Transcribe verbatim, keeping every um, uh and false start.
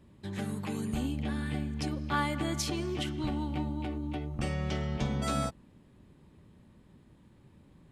如果你爱就爱得清楚。